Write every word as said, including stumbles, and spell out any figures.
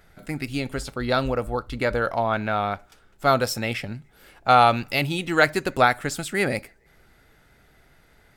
I think that he and Christopher Young would have worked together on uh, Final Destination. Um, and he directed the Black Christmas remake.